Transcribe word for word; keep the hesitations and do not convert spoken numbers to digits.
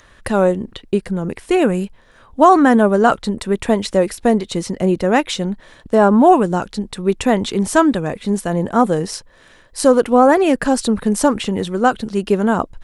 current economic theory, while men are reluctant to retrench their expenditures in any direction, they are more reluctant to retrench in some directions than in others, so that while any accustomed consumption is reluctantly given up,